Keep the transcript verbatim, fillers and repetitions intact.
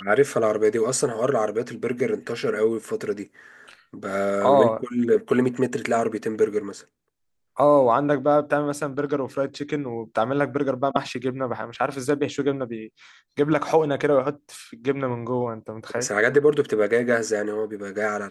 عارفها العربية دي، وأصلا حوار العربيات البرجر انتشر قوي في الفترة دي بقى، من اه كل كل مية متر تلاقي عربيتين برجر مثلا. اه وعندك بقى بتعمل مثلا برجر وفرايد تشيكن، وبتعمل لك برجر بقى محشي جبنه، بح- مش عارف ازاي بيحشوا جبنه، بيجيب لك حقنه كده ويحط في الجبنه من جوه، انت متخيل؟ بس الحاجات دي برضو بتبقى جاية جاهزة، يعني هو بيبقى جاي على